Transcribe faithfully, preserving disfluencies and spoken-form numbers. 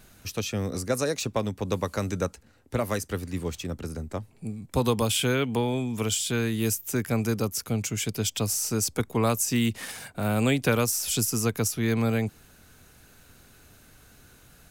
Czy to się zgadza? Jak się panu podoba kandydat Prawa i Sprawiedliwości na prezydenta? Podoba się, bo wreszcie jest kandydat, skończył się też czas spekulacji, no i teraz wszyscy zakasujemy rękę.